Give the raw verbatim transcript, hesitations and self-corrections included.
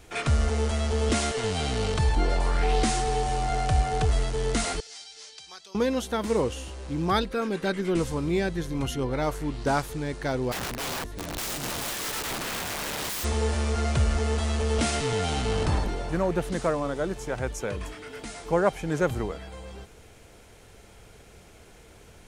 Ματωμένος σταυρός. Η Μάλτα μετά τη δολοφονία της δημοσιογράφου Ντάφνε Καρουάνη. You know, Daphne Caruana Galizia had said, corruption is everywhere.